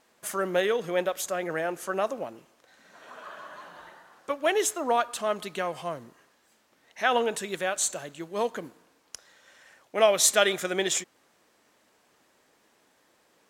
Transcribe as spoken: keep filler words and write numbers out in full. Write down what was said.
for a meal who end up staying around for another one. But when is the right time to go home? How long until you've outstayed your welcome? When I was studying for the ministry,